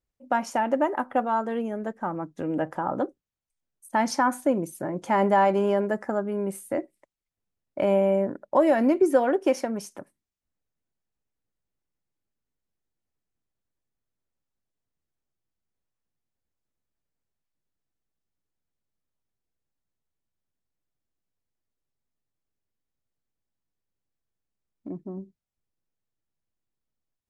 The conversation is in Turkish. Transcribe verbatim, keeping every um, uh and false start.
Başlarda ben akrabaların yanında kalmak durumunda kaldım. Sen şanslıymışsın. Kendi ailenin yanında kalabilmişsin. Ee, o yönde bir zorluk yaşamıştım. Hı hı.